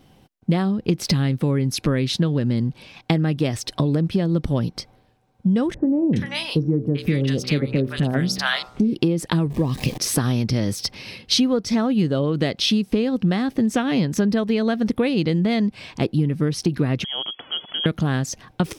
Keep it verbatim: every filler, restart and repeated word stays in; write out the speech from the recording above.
Now it's time for Inspirational Women and my guest, Olympia LaPointe. Note her name, her name. if you're just, if you're just hearing it for the first time. She is a rocket scientist. She will tell you, though, that she failed math and science until the eleventh grade, and then at university graduate class of